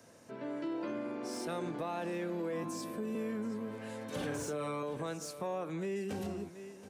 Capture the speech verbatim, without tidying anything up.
Somebody waits for you, just so once for me.